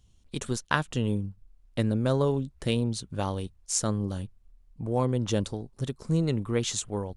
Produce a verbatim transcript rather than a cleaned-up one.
It was afternoon, and the mellow Thames Valley sunlight, warm and gentle, lit a clean and gracious world.